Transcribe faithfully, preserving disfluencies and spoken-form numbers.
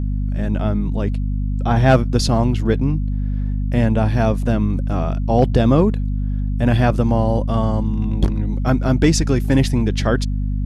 and I'm like, I have the songs written, and I have them uh, all demoed, and I have them all. Um, I'm I'm basically finishing the charts.